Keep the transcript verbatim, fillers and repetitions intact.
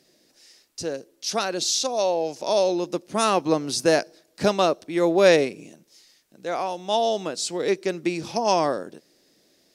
to try to solve all of the problems that come up your way. There are moments where it can be hard.